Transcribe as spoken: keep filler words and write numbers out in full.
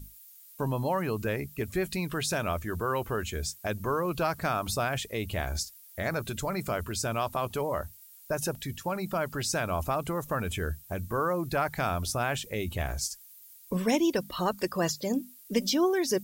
For Memorial Day, get fifteen percent off your Burrow purchase at burrow.com slash ACAST and up to twenty-five percent off outdoor. That's up to twenty-five percent off outdoor furniture at burrow.com slash ACAST. Ready to pop the question? The jewelers at